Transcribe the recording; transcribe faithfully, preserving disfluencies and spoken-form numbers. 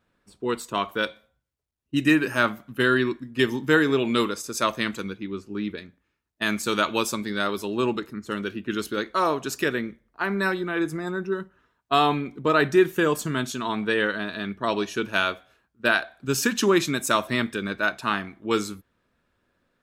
Sports Talk that he did have very give very little notice to Southampton that he was leaving. And so that was something that I was a little bit concerned that he could just be like, oh, just kidding, I'm now United's manager. Um, but I did fail to mention on there, and, and probably should have, that the situation at Southampton at that time was